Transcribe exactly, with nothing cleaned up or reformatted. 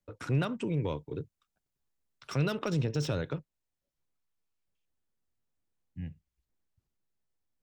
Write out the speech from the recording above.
강남 쪽인 것 같거든. 강남까진 괜찮지 않을까? 음.